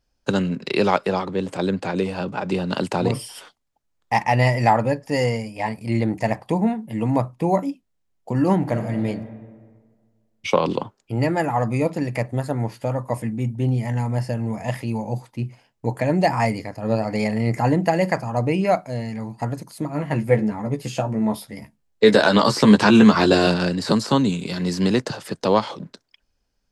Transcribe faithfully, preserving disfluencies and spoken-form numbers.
مثلا ايه الع- إيه العربية اللي اتعلمت عليها بعديها نقلت عليها؟ بص، أ- انا العربيات، آه، يعني اللي امتلكتهم اللي هم بتوعي كلهم كانوا الماني. ما شاء الله. انما العربيات اللي كانت مثلا مشتركه في البيت بيني انا مثلا واخي واختي والكلام ده عادي، كانت عربيات عاديه. يعني اللي اتعلمت عليها كانت عربيه، آه، لو حضرتك تسمع عنها، الفيرنا، عربيه الشعب المصري يعني. ايه ده، انا اصلا متعلم على نيسان صاني، يعني زميلتها في التوحد.